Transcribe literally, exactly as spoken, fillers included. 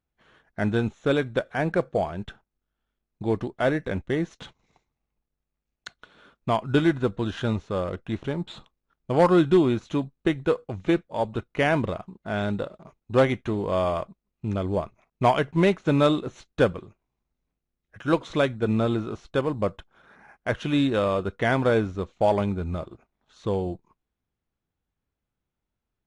and then select the anchor point, go to edit and paste. Now delete the positions uh, keyframes. Now what we'll do is to pick the whip of the camera and uh, drag it to uh, null one. Now it makes the null stable. It looks like the null is stable, but actually uh, the camera is uh, following the null. So